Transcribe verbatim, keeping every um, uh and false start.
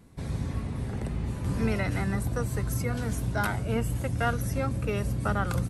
Miren, en esta sección está este calcio que es para los